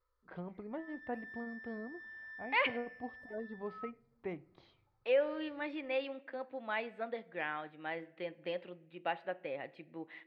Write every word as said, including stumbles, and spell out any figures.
Campo, imagina você tá ali plantando, aí chega por trás de você e tec. Eu imaginei um campo mais underground, mais dentro, debaixo da terra. Tipo,